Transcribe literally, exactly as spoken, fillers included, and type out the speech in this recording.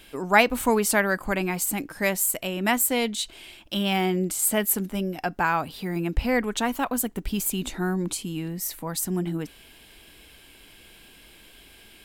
Right before we started recording, I sent Chris a message and said something about hearing impaired, which I thought was like the P C term to use for someone who is